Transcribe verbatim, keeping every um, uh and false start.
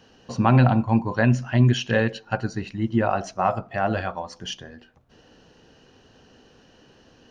Aus Mangel an Konkurrenz eingestellt, hatte sich Lydia als wahre Perle herausgestellt.